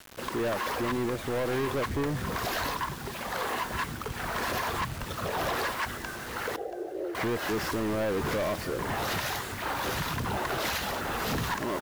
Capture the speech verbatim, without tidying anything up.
See how skinny this water is up here? Rip this thing right across it.